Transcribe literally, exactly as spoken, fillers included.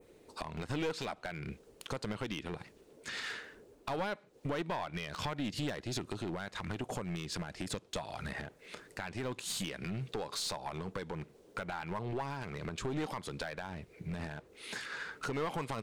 ของถ้าเลือกสลับกันก็จะไม่ค่อยดีเท่าไหร่เอาว่าไวท์บอร์ดเนี่ยข้อดีที่ใหญ่ที่สุดก็คือว่าทำให้ทุกคนมีสมาธิจดจ่อนะฮะการที่เราเขียนตัวอักษรลงไปบนกระดานว่างๆเนี่ยมันช่วยเรียกความสนใจได้นะฮะคือไม่ว่าคนฟัง